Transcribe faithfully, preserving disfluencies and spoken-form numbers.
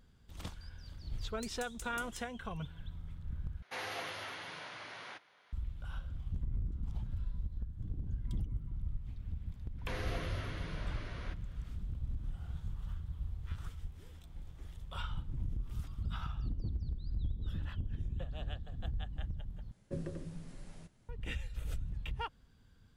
twenty-seven pound, ten common.